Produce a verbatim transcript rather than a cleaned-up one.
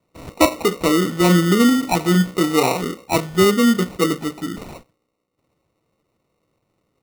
spectacle when leaning against the wall, observing the celebrities.